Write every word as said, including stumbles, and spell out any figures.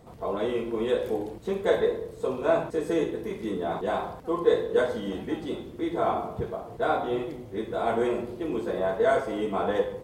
ထောင်လိုင်းကွန်ရက်ကိုချင်းကပ်တဲ့စုံစမ်းစစ်ဆေးအသိပညာရတိုးတက်ရရှိလေ့ကျင့်ပေးထားဖြစ်ပါတယ်။ဒါအပြင်ဒေသအတွင်းပြည်မှုဆိုင်ရာတရားစီရင်မှာလည်း